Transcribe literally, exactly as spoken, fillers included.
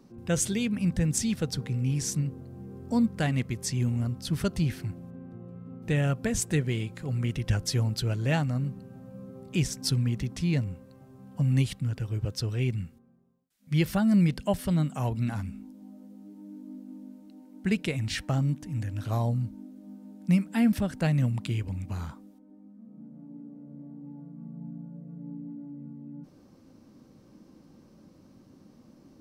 das Leben intensiver zu genießen und deine Beziehungen zu vertiefen. Der beste Weg, um Meditation zu erlernen, ist zu meditieren und nicht nur darüber zu reden. Wir fangen mit offenen Augen an. Blicke entspannt in den Raum, nimm einfach deine Umgebung wahr.